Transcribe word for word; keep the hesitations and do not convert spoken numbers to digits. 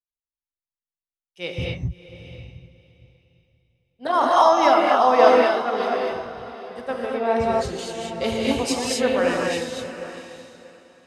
No, obvio, obvio, obvio, yo también. Yo también iba a decir sushi. Es imposible preparar el sushi.